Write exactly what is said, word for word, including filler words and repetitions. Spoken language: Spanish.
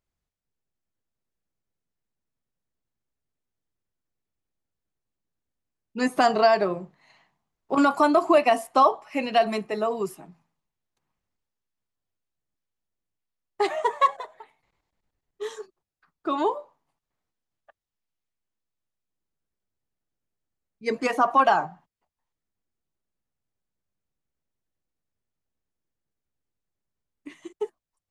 No es tan raro. Uno cuando juega stop generalmente lo usa. ¿Cómo? Y empieza por A.